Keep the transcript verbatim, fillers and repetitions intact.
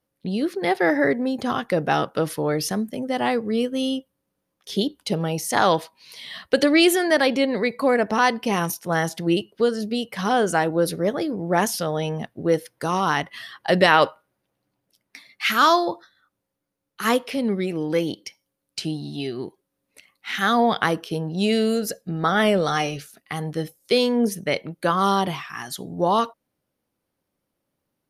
you've never heard me talk about before, something that I really keep to myself. But the reason that I didn't record a podcast last week was because I was really wrestling with God about how I can relate to you, how I can use my life and the things that God has walked